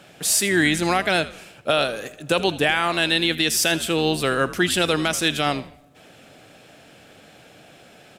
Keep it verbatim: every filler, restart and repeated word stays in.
series, and we're not going to uh, double down on any of the essentials or, or preach another message on